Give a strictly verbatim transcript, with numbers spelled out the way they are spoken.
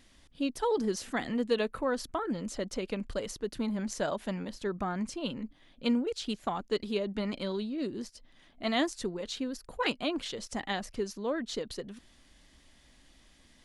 He told his friend that a correspondence had taken place between himself and Mister Bonteen, in which he thought that he had been ill-used, and as to which he was quite anxious to ask his lordship's advice.